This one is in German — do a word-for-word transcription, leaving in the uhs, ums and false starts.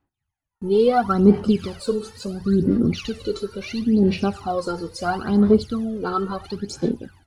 Wehr war Mitglied der Zunft zum Rieden und stiftete verschiedene in Schaffhauser Sozialeinrichtungen namhafte Betriebe.